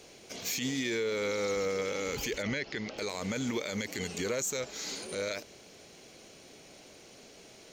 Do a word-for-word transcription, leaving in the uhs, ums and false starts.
في في أماكن العمل وأماكن الدراسة.